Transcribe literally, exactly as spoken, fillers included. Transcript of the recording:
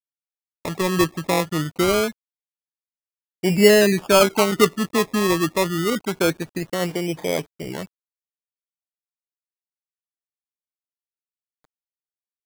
en termes de puissance militaire, ou bien l'histoire semble que plutôt pour les États-Unis, pour faire que c'est en termes de création.